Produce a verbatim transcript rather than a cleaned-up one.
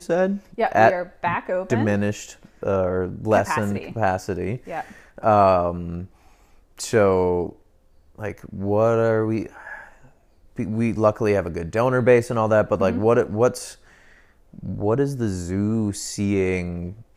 said? Yeah, we are back open. Diminished or uh, lessened capacity. capacity. Yeah. Um, so, like, what are we... We luckily have a good donor base and all that, but, like, mm-hmm. what what's... What is the zoo seeing